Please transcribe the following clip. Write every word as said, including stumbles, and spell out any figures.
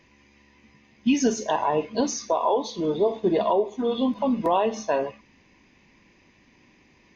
Dieses Ereignis war Auslöser für die Auflösung von Dry Cell.